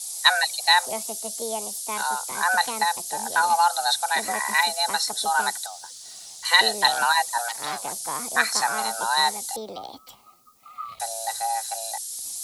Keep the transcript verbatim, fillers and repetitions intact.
أما الكتاب jos ette tiedä, niin se tarkoittaa, että kämppäkirja. فهو برضه بيذكر لك عادي بس بصورة مكتوبة. هل المواد المكتوبة أحسن من المواد في في